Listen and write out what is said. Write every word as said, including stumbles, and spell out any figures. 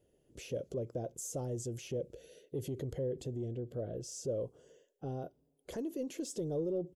ship, like that size of ship, if you compare it to the Enterprise. So uh, kind of interesting, a little